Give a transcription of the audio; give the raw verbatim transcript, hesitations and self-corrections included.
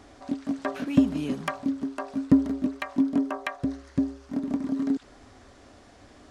Preview.